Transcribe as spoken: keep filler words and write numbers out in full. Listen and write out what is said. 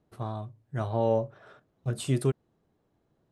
方，然后呃去做。